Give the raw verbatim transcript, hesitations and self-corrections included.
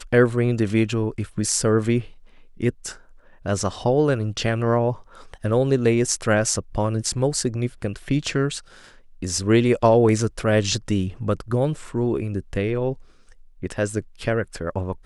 every individual if we survey it as a whole and in general, and only lay stress upon its most significant features, is really always a tragedy. But gone through in detail, it has the character of a